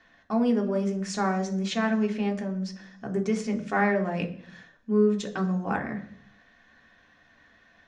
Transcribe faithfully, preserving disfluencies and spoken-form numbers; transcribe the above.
Only the blazing stars and the shadowy phantoms of the distant firelight moved on the water.